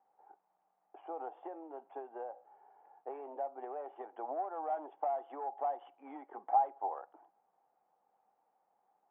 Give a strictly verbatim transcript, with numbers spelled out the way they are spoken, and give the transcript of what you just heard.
sort of similar to the E N W S. If the water runs past your place, you can pay for it.